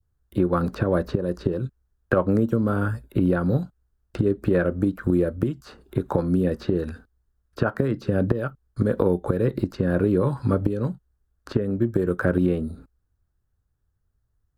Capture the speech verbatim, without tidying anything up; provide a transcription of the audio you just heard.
i wang cawa acel acel dok ng'ico ma iyamo tye pyerabic wiye abic i kom mia acel. Cakke i ceng adek me o kwede i ceng aryo mabino, ceng bedo ka ryeny.